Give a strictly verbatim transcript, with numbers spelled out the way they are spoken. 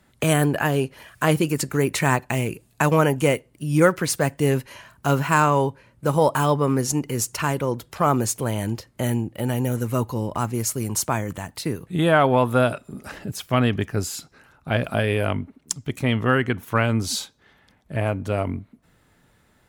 And I I think it's a great track. I, I want to get your perspective of how the whole album is is titled Promised Land, and, and I know the vocal obviously inspired that too. Yeah, well, the, it's funny because I, I um, became very good friends and um,